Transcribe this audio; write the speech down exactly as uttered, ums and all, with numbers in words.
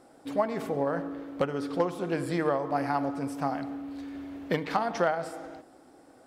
twenty-four, but it was closer to zero by Hamilton's time. In contrast,